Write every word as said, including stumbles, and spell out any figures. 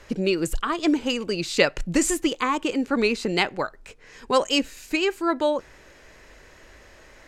Good news, I am Haley Ship. This is the Ag Information Network. Well, a favorable